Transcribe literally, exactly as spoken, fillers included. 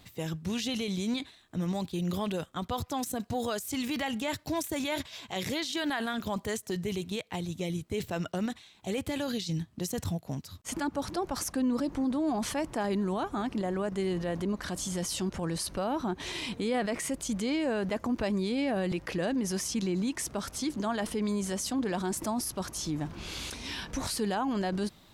faire bouger les lignes. Un moment qui a une grande importance pour Sylvie Dalguer, conseillère régionale hein, Grand Est déléguée à l'égalité femmes-hommes. Elle est à l'origine de cette rencontre. C'est important parce que nous répondons en fait à une loi, hein, la loi de la démocratisation pour le sport, et avec cette idée d'accompagner les clubs mais aussi les ligues sportives dans la féminisation de leur instance sportive. Pour cela, on a besoin